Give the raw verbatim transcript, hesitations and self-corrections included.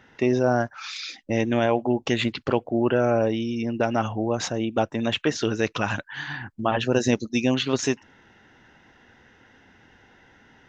certeza é, não é algo que a gente procura ir andar na rua, sair batendo nas pessoas, é claro. Mas, por exemplo, digamos que você